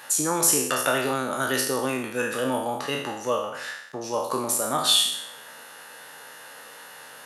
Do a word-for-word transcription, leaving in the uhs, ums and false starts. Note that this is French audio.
Sinon, si par exemple un restaurant, ils veulent vraiment rentrer pour voir, pour voir comment ça marche,